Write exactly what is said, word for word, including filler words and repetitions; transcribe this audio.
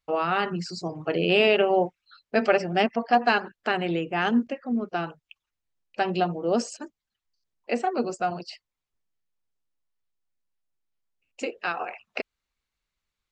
van y su sombrero. Me parece una época tan, tan elegante como tan, tan glamurosa. Esa me gusta mucho. Sí, a ver.